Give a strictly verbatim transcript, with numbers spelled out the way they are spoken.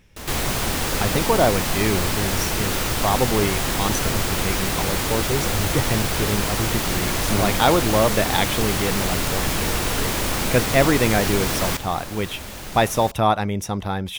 I think what I would do is, is probably constantly be taking college courses and, and getting other degrees. Mm-hmm. Like, I would love to actually get an electrical engineering degree because everything I do is self-taught, which by self-taught, I mean sometimes